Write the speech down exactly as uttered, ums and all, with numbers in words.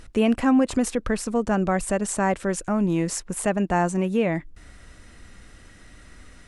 The income which Mister Percival Dunbar set aside for his own use was seven thousand a year.